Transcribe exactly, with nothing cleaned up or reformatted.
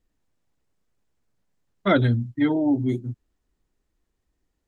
Olha, eu,